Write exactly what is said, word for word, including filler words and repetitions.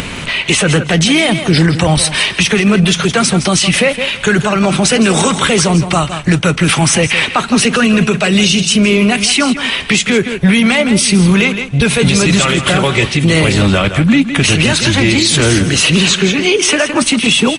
Et ça date pas d'hier que je le pense, puisque les modes de scrutin sont ainsi faits que le Parlement français ne représente pas le peuple français. Par conséquent, il ne peut pas légitimer une action, puisque lui-même, si vous voulez, de fait du mode de scrutin... C'est dans les prérogatives du président de la République que ça décide seul. Mais c'est bien ce que je dis, c'est la Constitution.